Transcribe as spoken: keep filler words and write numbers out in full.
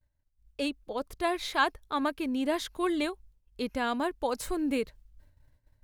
এই পদটার স্বাদ আমাকে নিরাশ করলেও এটা আমার পছন্দের।